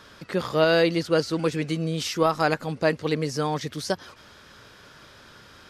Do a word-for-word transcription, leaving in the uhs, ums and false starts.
L'écureuil, les oiseaux, moi je mets des nichoirs à la campagne pour les mésanges et tout ça.